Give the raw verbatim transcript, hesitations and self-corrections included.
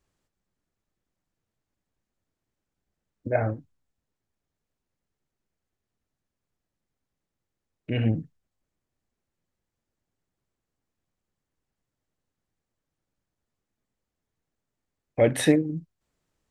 Não. Uhum. Pode ser.